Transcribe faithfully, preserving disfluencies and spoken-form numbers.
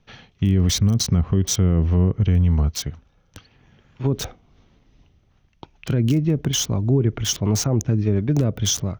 и восемнадцать находятся в реанимации. Вот. Трагедия пришла, горе пришло. На самом-то деле беда пришла.